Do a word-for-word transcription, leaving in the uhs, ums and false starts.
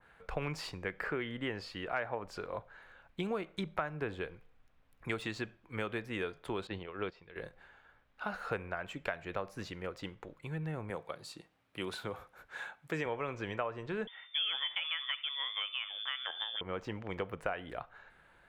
通勤的刻意练习爱好者哦，因为一般的人，尤其是没有对自己的做的事情有热情的人，他很难去感觉到自己没有进步，因为那又没有关系。比如说，不行，我不能指名道姓，就是有没有进步你都不在意啊。